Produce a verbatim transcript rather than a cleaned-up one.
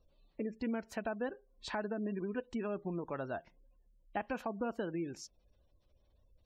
ইনস্টিমেট সেটআপের ষাট হাজার মিনিট ভিডিওটা কীভাবে পূর্ণ করা যায়। একটা শব্দ আছে রিলস,